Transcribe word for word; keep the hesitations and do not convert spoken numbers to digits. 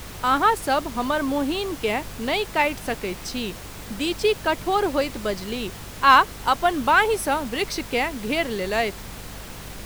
अहाँसब हमर मोहिनकेँ नहि काटि सकैत छी। दीची कठोर होइत बजलीह आ अपन बाँहिसँ वृक्षकेँ घेर लेलथि।